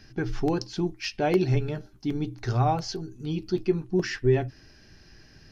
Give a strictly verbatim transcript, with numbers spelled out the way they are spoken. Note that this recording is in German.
bevorzugt Steilhänge, die mit Gras und niedrigem Buschwerk